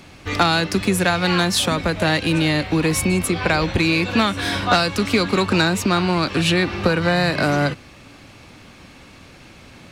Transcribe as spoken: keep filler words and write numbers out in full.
Uh, tukaj zraven nas šopata in je v resnici prav prijetno. Uh, tukaj okrog nas imamo že prve... Uh,